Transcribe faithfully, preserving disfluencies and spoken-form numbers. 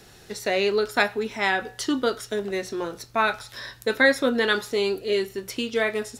Say it looks like we have two books in this month's box. The first one that I'm seeing is the Tea Dragon